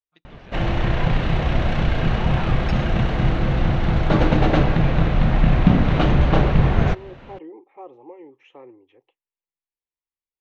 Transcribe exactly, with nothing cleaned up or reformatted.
Ethereum her zaman yükselmeyecek.